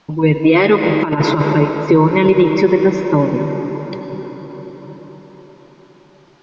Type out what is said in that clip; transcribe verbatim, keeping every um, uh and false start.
guerriero che fa la sua apparizione all'inizio della storia.